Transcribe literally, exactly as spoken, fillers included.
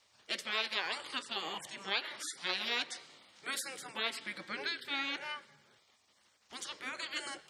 Etwaige Angriffe auf die Meinungsfreiheit müssen zum Beispiel gebündelt werden. Unsere Bürgerinnen und